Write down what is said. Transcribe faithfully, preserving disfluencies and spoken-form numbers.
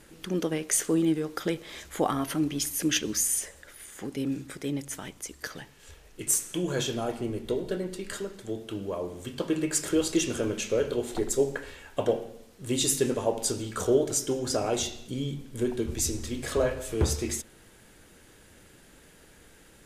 unterwegs von ihnen wirklich von Anfang bis zum Schluss von, dem, von diesen zwei Zyklen. Jetzt, du hast eine eigene Methode entwickelt, wo du auch Weiterbildungskurs gibst. Wir kommen später auf dich zurück. Aber wie ist es denn überhaupt so weit gekommen, dass du sagst, ich will etwas entwickeln für das Textil?